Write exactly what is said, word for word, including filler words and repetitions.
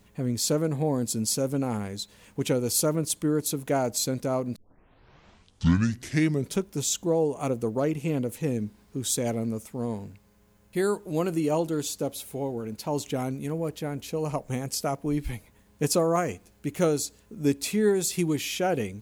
having seven horns and seven eyes, which are the seven spirits of God sent out. Then he came and took the scroll out of the right hand of him who sat on the throne. Here, one of the elders steps forward and tells John, you know what, John, chill out, man, stop weeping. It's all right, because the tears he was shedding